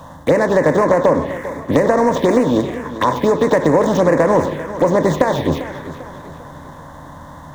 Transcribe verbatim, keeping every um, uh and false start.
έναντι δεκατρών κρατών. Δεν ήταν όμως και λίγοι αυτοί οι οποίοι κατηγόρησαν τους Αμερικανούς, πως με τη στάση τους